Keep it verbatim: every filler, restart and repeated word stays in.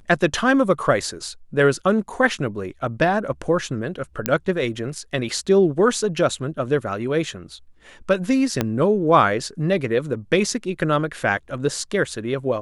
At the time of a crisis, there is unquestionably a bad apportionment of productive agents and a still worse adjustment of their valuations. But these in no wise negative the basic economic fact of the scarcity of wealth.